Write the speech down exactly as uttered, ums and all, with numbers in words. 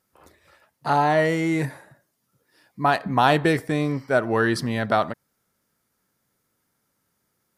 I my my big thing that worries me about